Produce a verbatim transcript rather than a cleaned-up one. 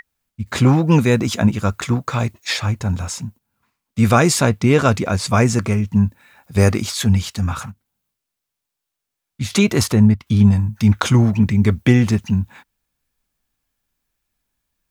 Die Klugen werde ich an ihrer Klugheit scheitern lassen. Die Weisheit derer, die als weise gelten, werde ich zunichte machen. Wie steht es denn mit ihnen, den Klugen, den Gebildeten?